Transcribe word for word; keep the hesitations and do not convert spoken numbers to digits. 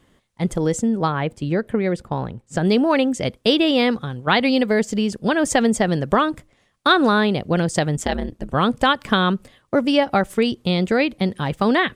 and to listen live to Your Career is Calling, Sunday mornings at eight a.m. on Rider University's one oh seven point seven The Bronx, online at ten seventy-seven the bronx dot com, or via our free Android and iPhone app.